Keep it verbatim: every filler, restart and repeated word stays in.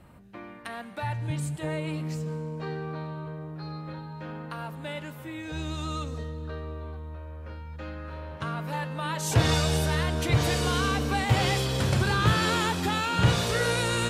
And bad mistakes, I've made a few. I've had my share of sand kicked in my face, but I've come through.